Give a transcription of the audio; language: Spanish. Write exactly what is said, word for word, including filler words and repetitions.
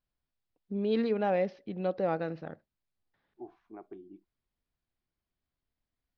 Mil y una vez y no te va a cansar. Uf, una película.